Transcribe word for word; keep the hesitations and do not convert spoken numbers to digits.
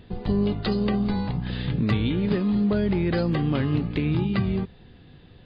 నీ వెంబడి రమ్మంటి